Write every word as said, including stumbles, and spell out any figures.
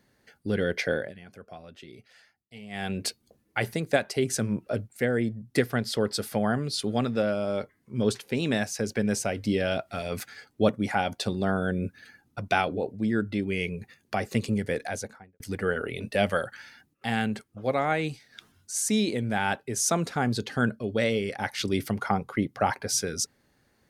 literature and anthropology. And I think that takes a, a very different sorts of forms. One of the most famous has been this idea of what we have to learn about what we're doing by thinking of it as a kind of literary endeavor. And what I see in that is sometimes a turn away actually from concrete practices.